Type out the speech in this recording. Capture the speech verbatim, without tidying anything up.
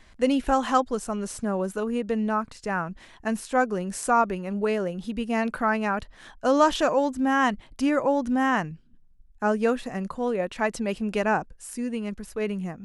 Then he fell helpless on the snow as though he had been knocked down, and struggling, sobbing, and wailing, he began crying out, "Elisha, old man! Dear old man!" Alyosha and Kolya tried to make him get up, soothing and persuading him.